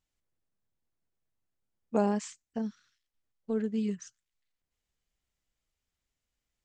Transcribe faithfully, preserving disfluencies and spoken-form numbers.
Basta, por Dios.